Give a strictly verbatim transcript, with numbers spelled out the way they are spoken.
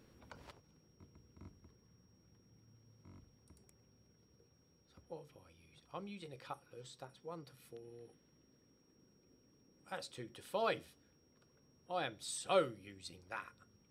So what have I used? I'm using a cutlass. That's one to four. That's two to five. I am so using that.